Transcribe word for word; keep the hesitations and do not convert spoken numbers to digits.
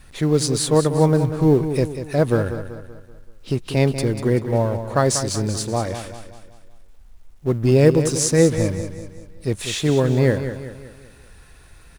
She was the sort of woman who, if ever he came to a great moral crisis in his life, would be able to save him if she were near.